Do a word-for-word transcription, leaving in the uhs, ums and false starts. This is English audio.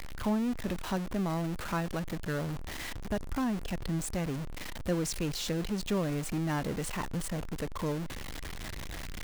Cohen could have hugged them all and cried like a girl, but pride kept him steady, though his face showed his joy as he nodded his hatless head with a cold,